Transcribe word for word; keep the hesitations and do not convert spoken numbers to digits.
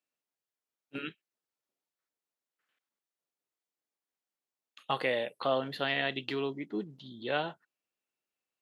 Mhm. Oke, kalau misalnya di geologi itu dia